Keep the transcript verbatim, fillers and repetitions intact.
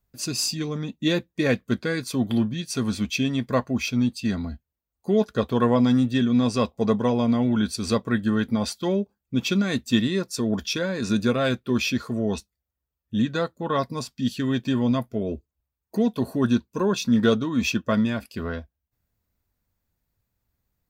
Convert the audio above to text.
силами и опять пытается углубиться в изучение пропущенной темы. Кот, которого она неделю назад подобрала на улице, запрыгивает на стол, начинает тереться, урча и задирает тощий хвост. Лида аккуратно спихивает его на пол. Кот уходит прочь, негодующе помявкивая.